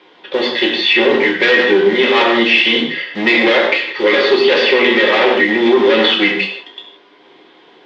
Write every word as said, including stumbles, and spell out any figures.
Conscription du baie de Miramichi, Newark pour l'Association libérale du Nouveau-Brunswick.